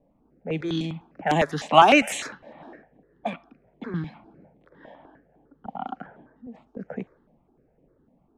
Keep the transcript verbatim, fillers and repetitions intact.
Maybe can I have the slides? uh, just a quick